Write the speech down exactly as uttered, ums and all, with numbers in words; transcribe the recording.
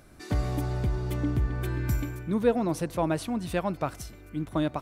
Nous verrons dans cette formation différentes parties. Une première partie